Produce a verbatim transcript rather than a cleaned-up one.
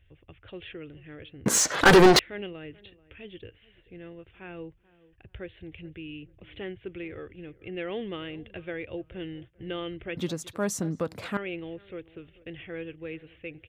of, of cultural inheritance and of internalized prejudice, you know, of how a person can be ostensibly, or, you know, in their own mind, a very open, non-prejudiced person, but carrying all sorts of inherited ways of thinking